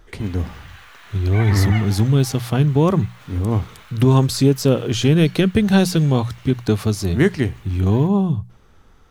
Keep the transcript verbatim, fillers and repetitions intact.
Kinder. Ja, im Sommer, Sommer ist ein fein warm. Ja. Du haben sie jetzt eine schöne Campingheizung gemacht, Birgdorfer See. Wirklich? Ja.